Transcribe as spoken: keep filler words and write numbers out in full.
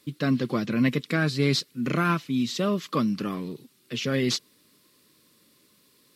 vuitanta-quatre. En aquest cas és Rafi Self Control. Això és